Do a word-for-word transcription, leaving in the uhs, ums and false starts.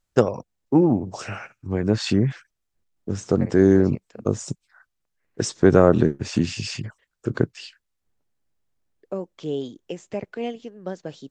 No. Uh, bueno, sí, bastante, Reconocido. bas- esperable. Sí, sí, sí. Toca a ti. Ok, estar con alguien más bajito